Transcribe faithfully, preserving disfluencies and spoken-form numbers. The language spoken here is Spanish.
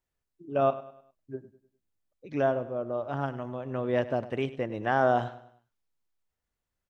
Lo, claro, pero lo- ajá, no, me- no voy a estar triste ni nada.